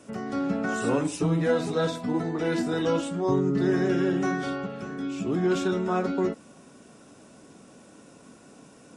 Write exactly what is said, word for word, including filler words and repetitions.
Son suyas las cumbres de los montes, suyo es el mar por